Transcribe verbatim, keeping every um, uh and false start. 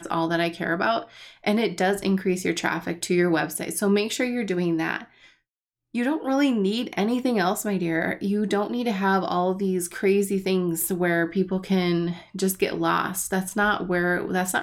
all that I care about. And it does increase your traffic to your website. So make sure you're doing that. You don't really need anything else, my dear. You don't need to have all these crazy things where people can just get lost. That's not where, that's not